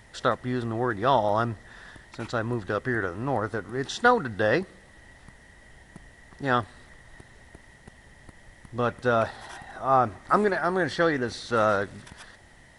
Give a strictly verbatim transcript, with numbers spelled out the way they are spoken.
stop using the word y'all. I'm since I moved up here to the north. It, it snowed today. Yeah. But uh, uh, I'm gonna I'm gonna show you this uh,